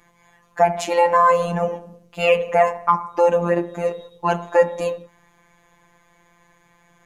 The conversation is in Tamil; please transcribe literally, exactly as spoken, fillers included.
கற்றிலனாயினும் கேட்க அஃதொருவற்கு ஒற்கத்தின்